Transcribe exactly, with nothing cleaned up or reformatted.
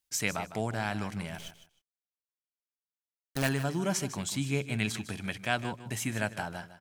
Se evapora al hornear. La levadura se consigue en el supermercado deshidratada.